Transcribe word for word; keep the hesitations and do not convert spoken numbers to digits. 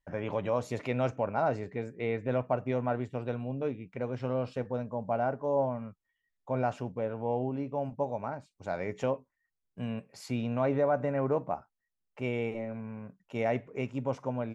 Te digo yo, si es que no es por nada, si es que es, es de los partidos más vistos del mundo y creo que solo se pueden comparar con, con la Super Bowl y con un poco más. O sea, de hecho, mm, si no hay debate en Europa, que, mm, que hay equipos como el